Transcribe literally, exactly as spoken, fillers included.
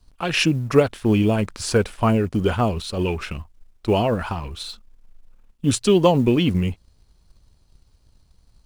I should dreadfully like to set fire to the house, Alosha. To our house. You still don't believe me?